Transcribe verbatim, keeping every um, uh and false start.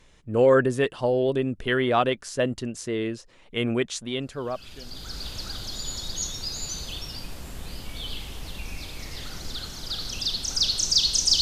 Nor does it hold in periodic sentences in which the interruption...